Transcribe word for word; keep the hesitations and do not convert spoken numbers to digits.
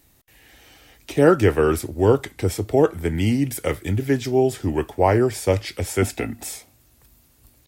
Caregivers work to support the needs of individuals who require such assistance.